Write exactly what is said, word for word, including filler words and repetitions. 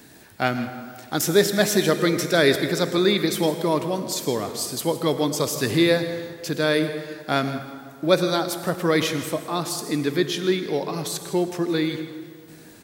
Um, and so this message I bring today is because I believe it's what God wants for us. It's what God wants us to hear today. Um, whether that's preparation for us individually or us corporately,